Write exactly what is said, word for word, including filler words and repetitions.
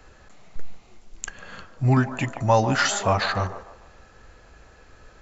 мультик малыш саша